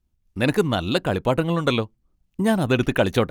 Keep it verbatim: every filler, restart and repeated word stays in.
നിനക്ക് നല്ല കളിപ്പാട്ടങ്ങളുണ്ടല്ലോ. ഞാൻ അതെടുത്ത് കളിച്ചോട്ടെ ?